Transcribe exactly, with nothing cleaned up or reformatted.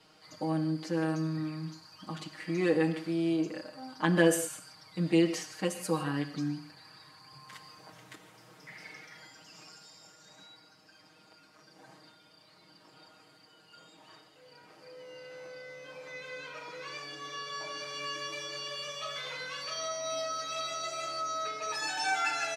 und ähm, auch die Kühe irgendwie anders im Bild festzuhalten.